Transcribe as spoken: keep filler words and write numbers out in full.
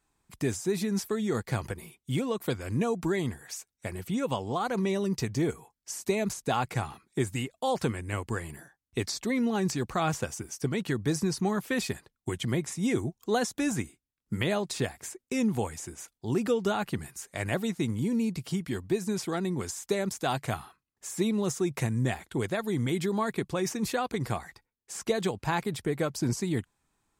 Decisions for your company. You look for the no-brainers. And if you have a lot of mailing to do, Stamps dot com is the ultimate no-brainer. It streamlines your processes to make your business more efficient, which makes you less busy. Mail checks, invoices, legal documents, and everything you need to keep your business running with Stamps dot com. Seamlessly connect with every major marketplace and shopping cart. Schedule package pickups and see your